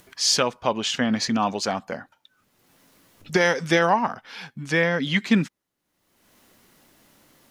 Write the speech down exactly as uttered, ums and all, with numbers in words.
self-published fantasy novels out there. There, there are. There, you can